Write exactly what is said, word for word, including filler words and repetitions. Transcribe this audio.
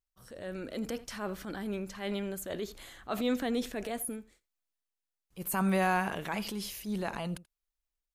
ähm, entdeckt habe von einigen Teilnehmern. Das werde ich auf jeden Fall nicht vergessen. Jetzt haben wir reichlich viele Eindrücke